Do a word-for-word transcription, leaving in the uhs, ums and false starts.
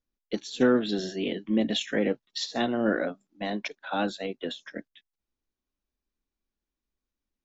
It serves as the administrative center of Manjacaze District.